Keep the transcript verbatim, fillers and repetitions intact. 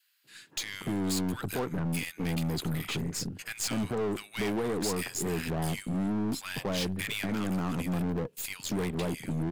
to support them in making those donations. And so, and so the way it works is that you pledge any amount of money that feels right to you,